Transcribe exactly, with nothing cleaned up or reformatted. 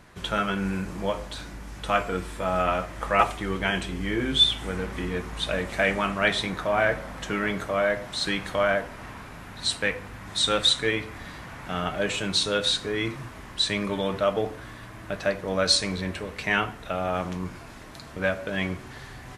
Determine what type of uh, craft you were going to use, whether it be a, say, a K one racing kayak, touring kayak, sea kayak, spec surf ski, uh, ocean surf ski, single or double. I take all those things into account um, without being